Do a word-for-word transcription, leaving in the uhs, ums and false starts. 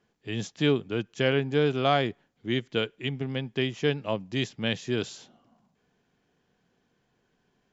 Instead, the challenges lie with the implementation of these measures.